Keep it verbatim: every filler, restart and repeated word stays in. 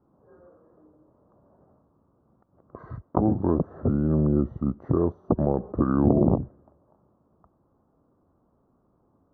Что за фильм я сейчас смотрю?